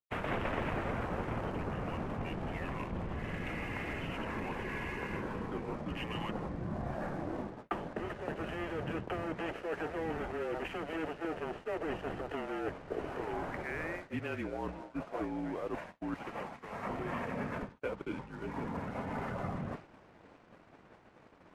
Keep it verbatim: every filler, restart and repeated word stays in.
D ninety-one, just go out of portion. Have it in your engine.